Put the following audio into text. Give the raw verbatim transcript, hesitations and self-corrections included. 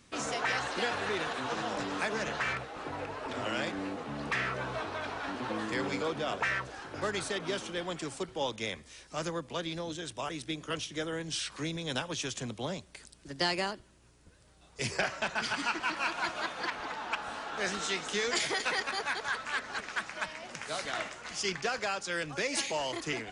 He said yes. You don't have to read it. I read it. All right. Here we go, Dolly. Bernie said yesterday I went to a football game. Uh, there were bloody noses, bodies being crunched together and screaming, and that was just in the blank. The dugout? Isn't she cute? Dugout. See, dugouts are in baseball teams.